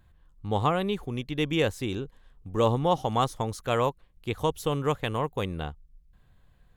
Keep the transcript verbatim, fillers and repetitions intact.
মহাৰাণী সুনীতি দেৱী আছিল ব্ৰহ্ম সমাজ সংস্কাৰক কেশৱ চন্দ্ৰ সেনৰ কন্যা।